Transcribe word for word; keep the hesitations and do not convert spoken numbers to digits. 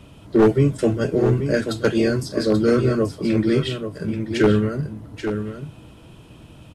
Drawing from my own experience as a learner of English and German,